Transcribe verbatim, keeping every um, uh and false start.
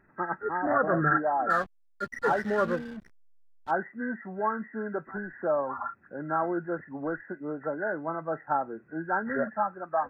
It's more than that. No. It's, it's I more than. I sneezed once during the pre-show, and now we're just wishing. It's like, hey, one of us have it. I knew yeah. you were talking about